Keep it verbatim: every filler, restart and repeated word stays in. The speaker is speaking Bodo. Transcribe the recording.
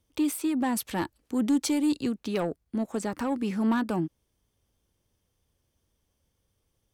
टीसी बासफ्रा पुडुचेरी इउटिआव मख'जाथाव बिहोमा दं।